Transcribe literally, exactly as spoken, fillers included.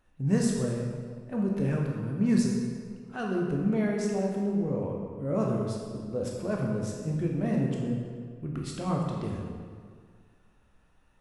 In this way, and with the help of my music, I lead the merriest life in the world, where others, with less cleverness and good management, would be starved to death.